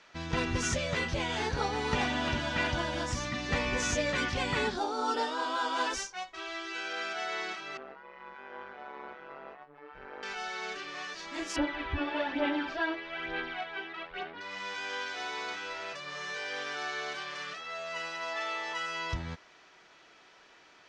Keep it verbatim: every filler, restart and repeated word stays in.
When the ceiling can't hold us, when the ceiling can't hold us. And so we put our hands up.